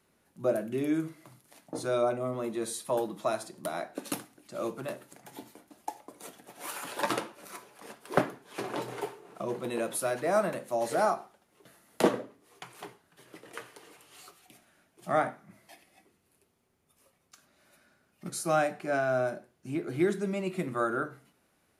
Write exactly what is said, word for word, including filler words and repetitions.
but I do. So I normally just fold the plastic back to open it. Open it upside down and it falls out. Alright. Looks like uh, here, here's the mini converter.